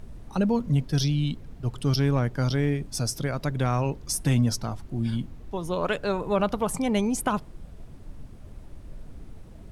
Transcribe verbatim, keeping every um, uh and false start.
A nebo někteří doktoři, lékaři, sestry a tak dál stejně stávkují? Pozor, ona to vlastně není stávka.